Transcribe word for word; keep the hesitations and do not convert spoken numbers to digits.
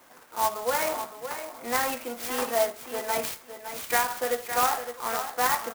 all the way. All the way. And now you can see that the nice, the nice strap that it's got on its back.